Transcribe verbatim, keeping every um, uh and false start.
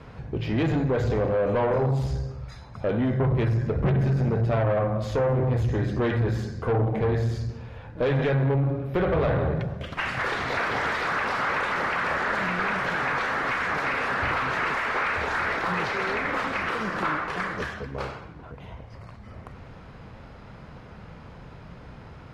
But she isn't resting on her laurels. Her new book is The Princess in the Tower, Solving History's Greatest Cold Case. Ladies and gentlemen, Philippa Langley.